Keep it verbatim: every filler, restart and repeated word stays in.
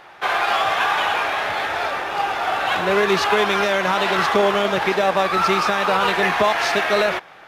And they're really screaming there in Hannigan's corner. Mickey Delph, I can see Sainter Hannigan boxed at the left.